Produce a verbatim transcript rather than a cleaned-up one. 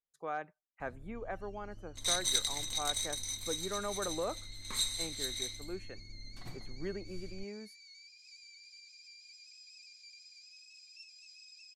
Squad. Have you ever wanted to start your own podcast, but you don't know where to look? Anchor is your solution. It's really easy to use.